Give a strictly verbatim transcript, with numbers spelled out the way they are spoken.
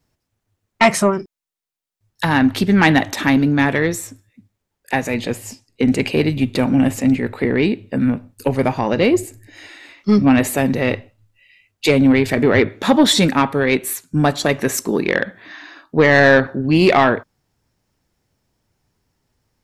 Excellent. Um, keep in mind that timing matters. As I just indicated, you don't want to send your query in the, over the holidays. Mm. You want to send it January, February. Publishing operates much like the school year, where we are